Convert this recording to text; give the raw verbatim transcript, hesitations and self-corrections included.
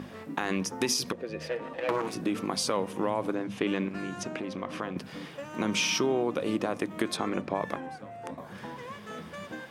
And this is because it's something I wanted to do for myself rather than feeling the need to please my friend. And I'm sure that he'd had a good time in the park by himself.